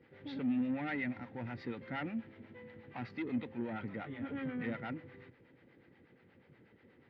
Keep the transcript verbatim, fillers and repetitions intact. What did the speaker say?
semua yang aku hasilkan pasti untuk keluarga, ya kan?